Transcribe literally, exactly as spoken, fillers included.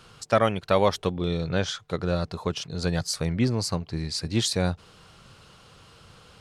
Сторонник того, чтобы, знаешь, когда ты хочешь заняться своим бизнесом, ты садишься,